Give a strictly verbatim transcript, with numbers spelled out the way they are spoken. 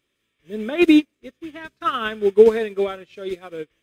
And then maybe, if we have time, we'll go ahead and go out and show you how to